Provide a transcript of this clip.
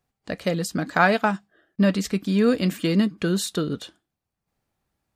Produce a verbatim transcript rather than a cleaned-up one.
der kaldes Makaira, når de skal give en fjende dødsstødet.